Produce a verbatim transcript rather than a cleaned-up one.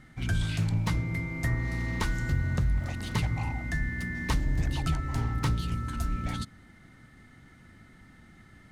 Je suis médicament. Médicament. Qui est cru.